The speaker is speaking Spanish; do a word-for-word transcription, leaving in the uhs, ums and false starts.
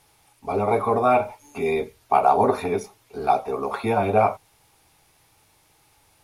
Vale recordar que, para Borges, la teología era